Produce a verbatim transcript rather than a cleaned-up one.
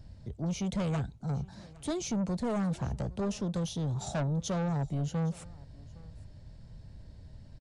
无需退让啊、呃，遵循不退让法的多数都是红州啊，比如说